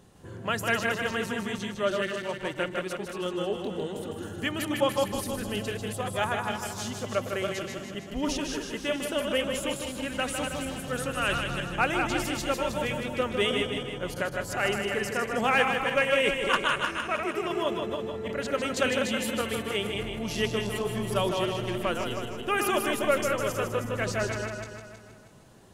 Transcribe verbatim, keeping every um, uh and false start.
Mais tarde vai ter mais um vídeo de Project for Playtime, talvez controlando outro monstro. Vimos que o Bob simplesmente ele tem sua garra que estica pra frente e puxa. E temos também o soquinho que ele dá soquinho nos personagens. Além disso, a gente acabou vendo também. Os caras estão saindo, aqueles caras com raiva que eu ganhei. Matei todo mundo. E praticamente além disso também tem o G que eu não soube usar o G que ele fazia. Então é isso, eu espero que vocês tenham gostado do cachorro.